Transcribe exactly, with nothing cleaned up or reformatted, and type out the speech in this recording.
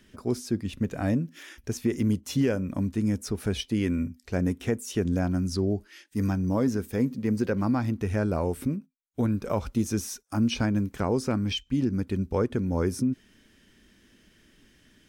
großzügig mit ein, dass wir imitieren, um Dinge zu verstehen. Kleine Kätzchen lernen so, wie man Mäuse fängt, indem sie der Mama hinterherlaufen. Und auch dieses anscheinend grausame Spiel mit den Beutemäusen